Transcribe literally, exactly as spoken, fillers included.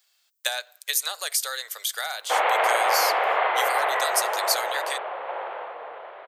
that it's not like starting from scratch because you've already done something. So in your case...